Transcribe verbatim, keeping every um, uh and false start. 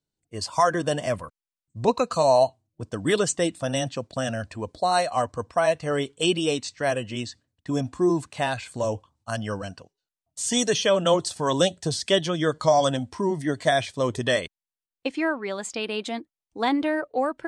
is harder than ever. Book a call with the Real Estate Financial Planner to apply our proprietary eighty-eight strategies to improve cash flow on your rental. See the show notes for a link to schedule your call and improve your cash flow today. If you're a real estate agent, lender, or